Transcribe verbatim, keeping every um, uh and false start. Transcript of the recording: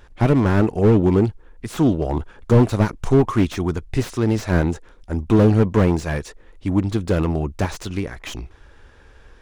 Had a man or a woman, it's all one, gone to that poor creature with a pistol in his hand and blown her brains out, he wouldn't have done a more dastardly action.